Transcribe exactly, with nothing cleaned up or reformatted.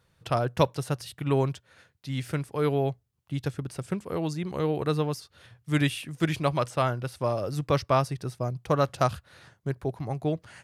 total top, das hat sich gelohnt. Die fünf Euro, die ich dafür bezahle, fünf Euro, sieben Euro oder sowas, würde ich, würd ich nochmal zahlen. Das war super spaßig, das war ein toller Tag mit Pokémon Go.